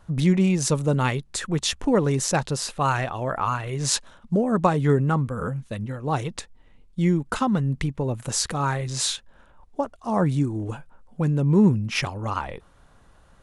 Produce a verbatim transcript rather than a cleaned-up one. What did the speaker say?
beauties of the night, which poorly satisfy our eyes, more by your number than your light, you common people of the skies, what are you when the moon shall rise?